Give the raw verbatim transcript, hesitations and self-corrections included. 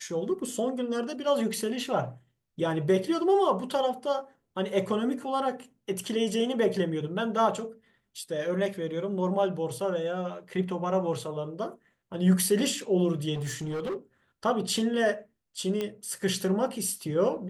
şey oldu. Bu son günlerde biraz yükseliş var. Yani bekliyordum ama bu tarafta hani ekonomik olarak etkileyeceğini beklemiyordum. Ben daha çok işte örnek veriyorum normal borsa veya kripto para borsalarında hani yükseliş olur diye düşünüyordum. Tabii Çin'le Çin'i sıkıştırmak istiyor.